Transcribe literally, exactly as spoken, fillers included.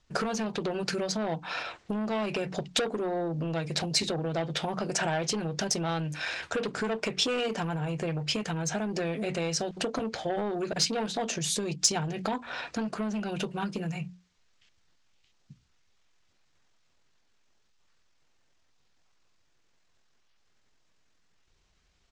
그런 생각도 너무 들어서 뭔가 이게 법적으로 뭔가 이게 정치적으로 나도 정확하게 잘 알지는 못하지만 그래도 그렇게 피해 당한 아이들, 뭐 피해 당한 사람들에 대해서 조금 더 우리가 신경을 써줄 수 있지 않을까? 난 그런 생각을 조금 하기는 해.